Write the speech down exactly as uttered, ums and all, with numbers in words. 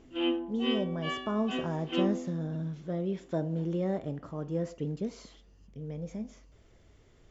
me and my spouse are just uh, very familiar and cordial strangers in many sense